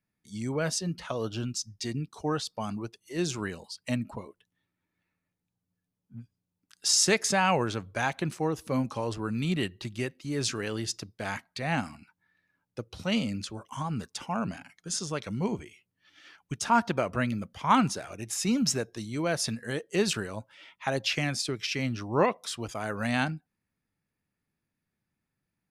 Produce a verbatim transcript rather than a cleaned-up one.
U S intelligence didn't correspond with Israel's, end quote. Six hours of back and forth phone calls were needed to get the Israelis to back down. The planes were on the tarmac. This is like a movie. We talked about bringing the pawns out. It seems that the U S and Israel had a chance to exchange rooks with Iran.